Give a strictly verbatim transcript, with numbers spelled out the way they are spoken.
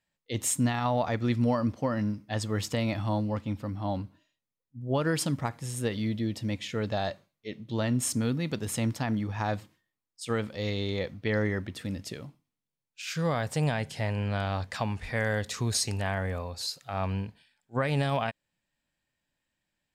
It's now, I believe, more important as we're staying at home, working from home. What are some practices that you do to make sure that it blends smoothly, but at the same time you have sort of a barrier between the two? Sure, I think I can uh, compare two scenarios. Um, right now, I